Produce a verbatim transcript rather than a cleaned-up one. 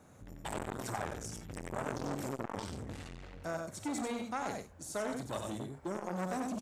Advertise technology. Uh, excuse me, hi, sorry to bother you. You're on a